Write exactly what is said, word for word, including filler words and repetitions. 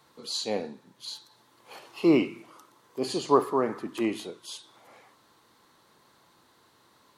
of sins. He, this is referring to Jesus,